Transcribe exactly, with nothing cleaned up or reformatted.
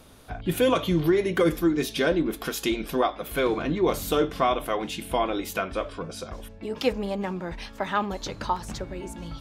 You feel like you really go through this journey with Christine throughout the film, and you are so proud of her when she finally stands up for herself. You give me a number for how much it costs to raise me.